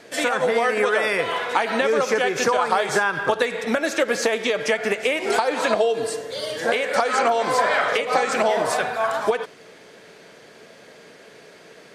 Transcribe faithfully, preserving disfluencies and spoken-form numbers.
Sir Healy Rae, I've never you objected to a house, example. But the Minister beside you objected to eight thousand homes. eight thousand homes. eight thousand homes. What